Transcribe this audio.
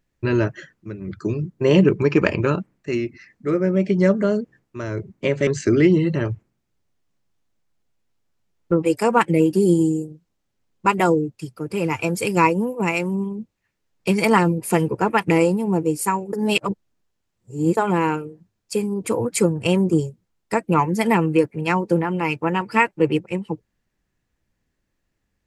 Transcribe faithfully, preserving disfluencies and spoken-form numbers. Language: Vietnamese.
nên là mình cũng né được mấy cái bạn đó. Thì đối với mấy cái nhóm đó mà em phải xử lý như thế nào? Đối với các bạn đấy thì ban đầu thì có thể là em sẽ gánh và em em sẽ làm một phần của các bạn đấy, nhưng mà về sau nghe ông ý do là trên chỗ trường em thì các nhóm sẽ làm việc với nhau từ năm này qua năm khác, bởi vì bọn em học